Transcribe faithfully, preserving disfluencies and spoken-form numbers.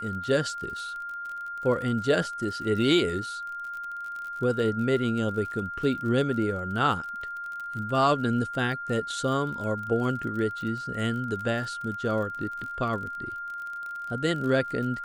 injustice. For injustice it is, whether admitting of a complete remedy or not, involved in the fact that some are born to riches and the vast majority to poverty. I then reckoned